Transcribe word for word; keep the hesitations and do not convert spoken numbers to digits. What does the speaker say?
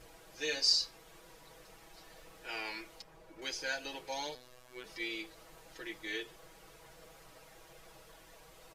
this um, with that little ball would be pretty good.